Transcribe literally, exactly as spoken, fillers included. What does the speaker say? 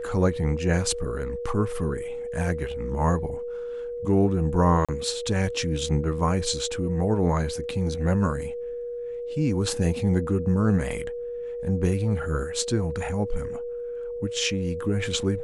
collecting jasper and porphyry, agate and marble, gold and bronze, statues and devices to immortalize the king's memory. He was thanking the good mermaid and begging her still to help him, which she graciously